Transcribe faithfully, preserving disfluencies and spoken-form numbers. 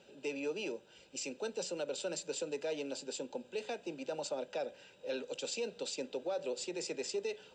de Biobío. Y si encuentras a una persona en situación de calle, en una situación compleja, te invitamos a marcar el ochocientos, ciento cuatro, setecientos setenta y siete